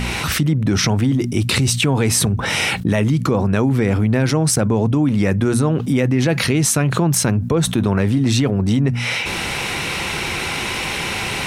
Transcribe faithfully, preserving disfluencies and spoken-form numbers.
Philippe de Chanville et Christian Resson. La Licorne a ouvert une agence à Bordeaux il y a deux ans et a déjà créé cinquante-cinq postes dans la ville girondine.